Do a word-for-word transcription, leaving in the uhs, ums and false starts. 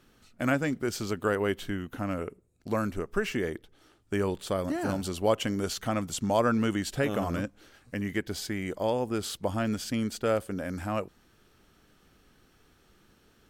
And I think this is a great way to kind of learn to appreciate the old silent yeah. films, is watching this kind of this modern movie's take uh-huh. on it, and you get to see all this behind the scenes stuff and, and how it